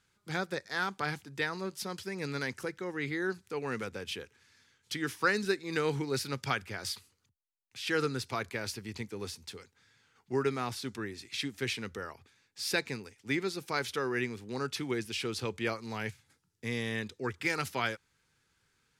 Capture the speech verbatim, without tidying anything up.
I have the app, I have to download something, and then I click over here. Don't worry about that shit. To your friends that you know who listen to podcasts, share them this podcast if you think they'll listen to it. Word of mouth, super easy. Shoot fish in a barrel. Secondly, leave us a five-star rating with one or two ways the shows help you out in life, and Organifi.